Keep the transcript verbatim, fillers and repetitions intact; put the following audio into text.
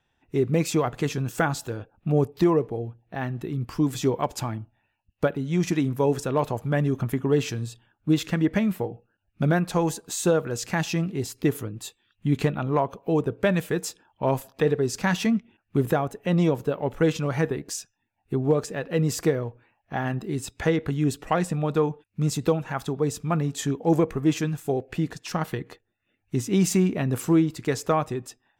It makes your application faster, more durable, and improves your uptime. But it usually involves a lot of manual configurations, which can be painful. Memento's serverless caching is different. You can unlock all the benefits of database caching without any of the operational headaches. It works at any scale, and its pay-per-use pricing model means you don't have to waste money to over-provision for peak traffic. It's easy and free to get started,